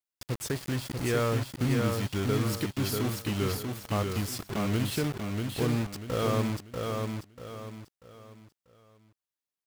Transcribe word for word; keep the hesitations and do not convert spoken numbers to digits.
tatsächlich eher ungesiedelt. Also es gibt nicht so viele Partys in München und ähm, ähm,